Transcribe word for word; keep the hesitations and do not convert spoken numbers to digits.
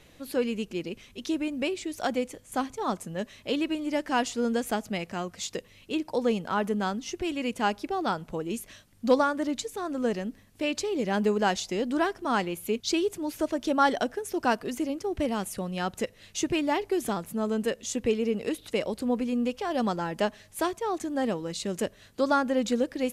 Söyledikleri iki bin beş yüz adet sahte altını elli bin lira karşılığında satmaya kalkıştı. İlk olayın ardından şüphelileri takibe alan polis, dolandırıcı zanlıların F Ç ile randevulaştığı Durak Mahallesi Şehit Mustafa Kemal Akın Sokak üzerinde operasyon yaptı. Şüpheliler gözaltına alındı. Şüphelilerin üst ve otomobilindeki aramalarda sahte altınlara ulaşıldı. Dolandırıcılık